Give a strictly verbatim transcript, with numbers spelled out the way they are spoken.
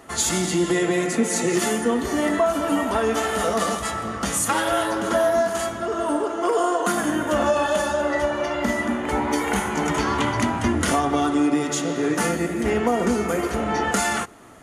시집에 외쳐 새로 내 마음 알까 사랑과 눈물을 봐 밤하늘에 저별 내린 내 마음 알까